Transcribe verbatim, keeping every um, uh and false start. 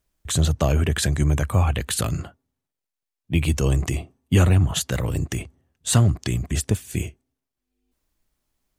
yhdeksänkymmentäkahdeksan. Digitointi ja remasterointi soundteam piste fi.